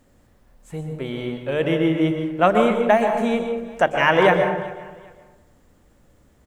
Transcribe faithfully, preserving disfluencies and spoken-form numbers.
สิ้นปีเออดีดีดีแล้วนี่ได้ที่จัดงานหรือยัง